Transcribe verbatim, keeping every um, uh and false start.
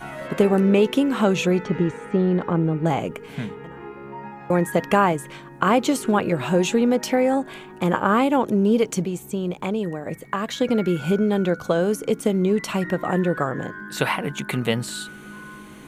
but they were making hosiery to be seen on the leg. Hmm. Lauren said, guys, I just want your hosiery material, and I don't need it to be seen anywhere. It's actually going to be hidden under clothes. It's a new type of undergarment. So how did you convince